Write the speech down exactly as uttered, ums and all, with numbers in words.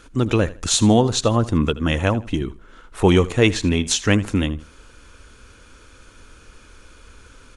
Neglect the smallest item that may help you, for your case needs strengthening.